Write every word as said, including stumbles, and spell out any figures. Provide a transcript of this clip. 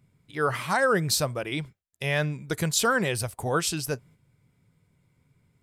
you're hiring somebody, and the concern is, of course, is that